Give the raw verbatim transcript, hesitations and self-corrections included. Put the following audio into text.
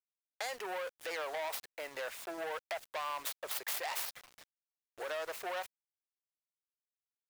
and or they are lost in their four F-bombs of success. What are the four F